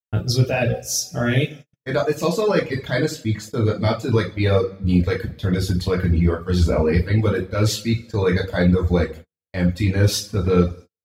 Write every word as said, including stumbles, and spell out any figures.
is what that is. All right. It, it's also like, it kind of speaks to the, not to like be a need, like turn this into like a New York versus L A thing, but it does speak to like a kind of like emptiness to the